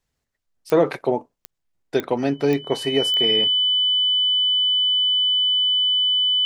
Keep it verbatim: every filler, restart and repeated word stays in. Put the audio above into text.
Solo que como te comento, hay cosillas que,